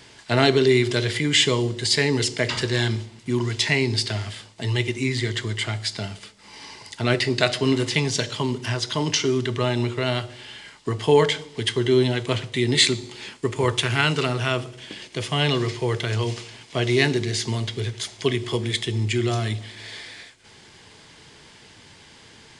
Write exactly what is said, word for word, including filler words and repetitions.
And I believe that if you show the same respect to them, you'll retain staff and make it easier to attract staff. And I think that's one of the things that come, has come through the Brian McGrath report, which we're doing. I brought up the initial report to hand, and I'll have the final report, I hope, by the end of this month, with it fully published in July.